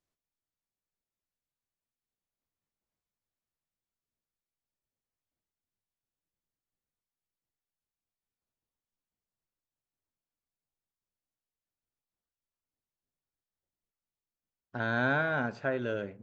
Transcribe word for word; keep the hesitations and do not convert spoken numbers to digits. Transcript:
อ่าใช่เลย